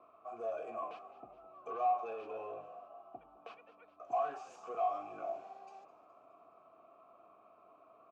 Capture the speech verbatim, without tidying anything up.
the, you know, the rock label, the artists just put on, you know,